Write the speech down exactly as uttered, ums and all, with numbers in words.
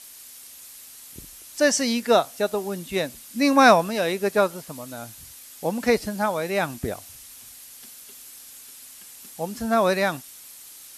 这是一个叫做问卷。另外，我们有一个叫做什么呢？我们可以称它为量表。我们称它为量。